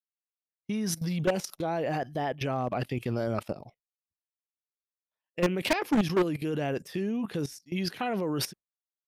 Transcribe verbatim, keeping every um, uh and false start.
He's the best guy at that job, I think, in the N F L. And McCaffrey's really good at it too, because he's kind of a receiver